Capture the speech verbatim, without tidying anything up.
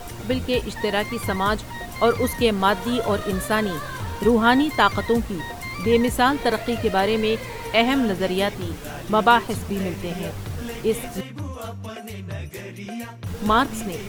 बल्कि इश्तराकी समाज और उसके मादी और इंसानी रूहानी ताकतों की बेमिसाल तरक्की के बारे में अहम नज़रियाती मबाहिस भी मिलते हैं। इस मार्क्स ने